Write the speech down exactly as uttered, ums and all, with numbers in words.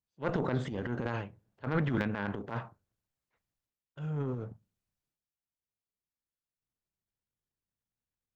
วัตถุกันเสียด้วยก็ได้ทำให้มันอยู่นานๆถูกปะเออ